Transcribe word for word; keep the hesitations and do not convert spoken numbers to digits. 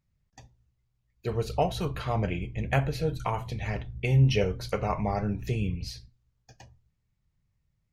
There was also comedy, and episodes often had in-jokes about modern themes.